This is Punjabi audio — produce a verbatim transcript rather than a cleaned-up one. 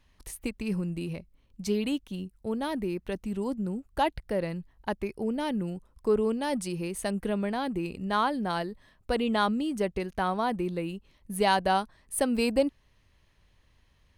ਸਥਿਤੀ ਹੁੰਦੀ ਹੈ ਜਿਹੜੀ ਕੀ ਉਨ੍ਹਾਂ ਦੇ ਪ੍ਰਤੀਰੋਧ ਨੂੰ ਘੱਟ ਕਰਨ ਅਤੇ ਉਨ੍ਹਾਂ ਨੂੰ ਕੋਰੋਨਾ ਜਿਹੇ ਸੰਕ੍ਰਮਣਾਂ ਦੇ ਨਾਲ ਨਾਲ ਪਰਿਣਾਮੀ ਜਟਿਲਤਾਵਾਂ ਦੇ ਲਈ ਜ਼ਿਆਦਾ ਸੰਵੇਦਨਸ਼ੀਲ